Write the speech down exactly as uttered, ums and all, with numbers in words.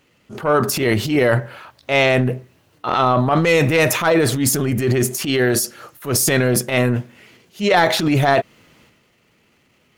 superb tier here. And um, my man Dan Titus recently did his tiers for Sinners, and he actually had